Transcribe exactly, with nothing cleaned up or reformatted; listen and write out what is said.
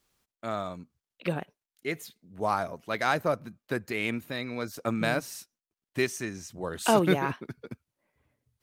Um, Go ahead. It's wild. Like, I thought the, the Dame thing was a mess. Mm. This is worse. Oh, yeah.